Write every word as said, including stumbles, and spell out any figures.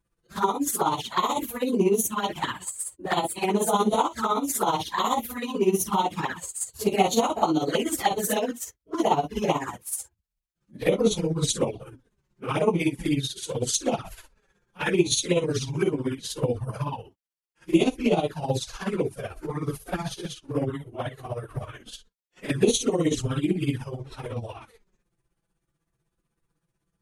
com slash ad-free news podcasts. That's amazon.com slash ad-free news podcasts to catch up on the latest episodes without the ads. Deborah's home was stolen. I don't mean thieves stole stuff. I mean scammers literally stole her home. The F B I calls title theft one of the fastest growing white-collar crimes. And this story is why you need Home Title Lock.